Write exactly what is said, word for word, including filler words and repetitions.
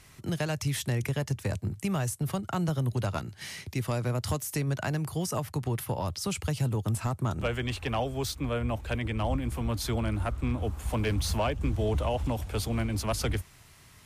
relativ schnell gerettet werden, die meisten von anderen Ruderern. Die Feuerwehr war trotzdem mit einem Großaufgebot vor Ort, so Sprecher Lorenz Hartmann. Weil wir nicht genau wussten, weil wir noch keine genauen Informationen hatten, ob von dem zweiten Boot auch noch Personen ins Wasser gefallen